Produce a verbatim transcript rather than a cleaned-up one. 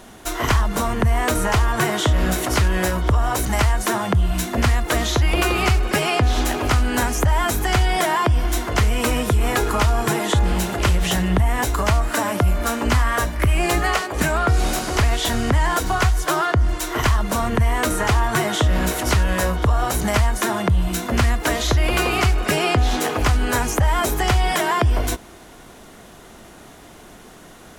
Або не залишив цю любов не в зоні. Не пиши більше, вона все стирає. Ти її колишній і вже не кохає. Вона кине друг, більше не подзвонить. Або не залишив цю любов не в зоні. Не пиши більше, вона все стирає.